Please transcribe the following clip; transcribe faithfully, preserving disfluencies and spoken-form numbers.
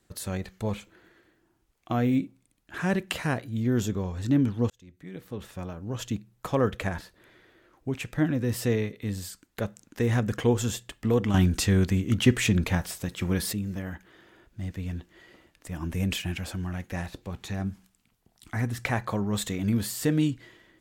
outside. But I had a cat years ago. His name is Rusty. Beautiful fella. Rusty coloured cat. Which apparently they say is got. They have the closest bloodline to the Egyptian cats that you would have seen there. Maybe in the, on the internet or somewhere like that. But um, I had this cat called Rusty. And he was semi...